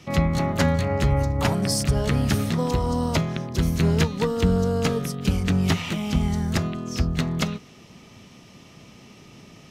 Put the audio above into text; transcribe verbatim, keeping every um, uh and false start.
On the study floor with the words in your hands.